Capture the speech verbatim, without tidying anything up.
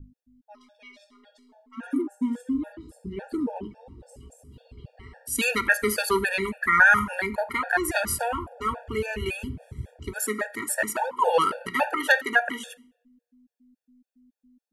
Sim, dá para as pessoas ouvirem no carro, né, em qualquer ocasião, é só um play ali que você vai ter acesso ao boa. É um projeto que dá para a gente